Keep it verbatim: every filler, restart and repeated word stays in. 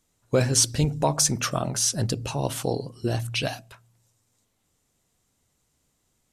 Wear his pink boxing trunks and a powerful left jab.